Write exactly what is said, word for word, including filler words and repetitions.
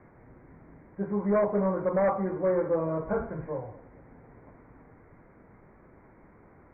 This will be also known as the Mafia's way of uh, pest control.